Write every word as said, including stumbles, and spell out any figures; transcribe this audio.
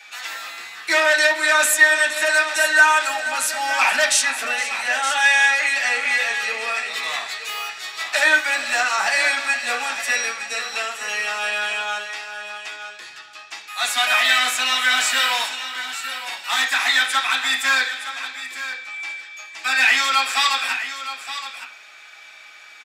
قال يا ابو ياسين انت المدلال ومسموح لك شكرية اي بالله اي بالله وانت المدلال يا يا يا اسمع تحية والسلام يا شيرو. هاي تحية بجمع البيتين من عيون الخرب.